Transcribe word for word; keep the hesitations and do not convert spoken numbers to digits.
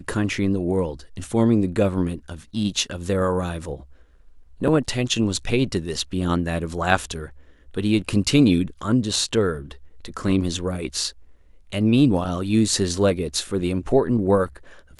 country in the world, informing the government of each of their arrival. No attention was paid to this beyond that of laughter, but he had continued, undisturbed, to claim his rights, and meanwhile use his legates for the important work of